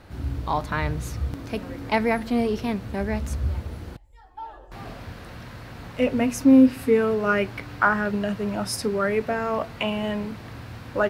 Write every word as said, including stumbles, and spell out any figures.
all times. Take every opportunity that you can, no regrets. It makes me feel like I have nothing else to worry about, and like